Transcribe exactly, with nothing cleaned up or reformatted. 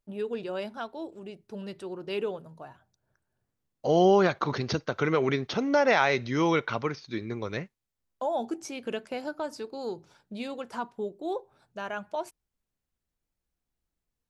뉴욕을 여행하고 우리 동네 쪽으로 내려오는 거야. 어, 야, 그거 괜찮다. 그러면 우리는 첫날에 아예 뉴욕을 가버릴 수도 있는 거네? 어, 그치. 그렇게 해가지고 뉴욕을 다 보고 나랑 버스